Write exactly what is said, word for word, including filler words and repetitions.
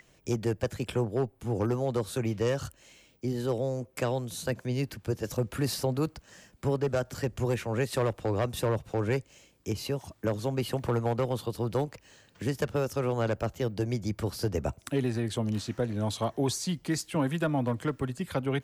et de Patrick Lobreau pour Le Monde Or Solidaire. Ils auront quarante-cinq minutes ou peut-être plus sans doute pour débattre et pour échanger sur leur programme, sur leurs projets et sur leurs ambitions pour le Monde Or. On se retrouve donc juste après votre journal à partir de midi pour ce débat. Et les élections municipales, il en sera aussi question évidemment dans le club politique Radio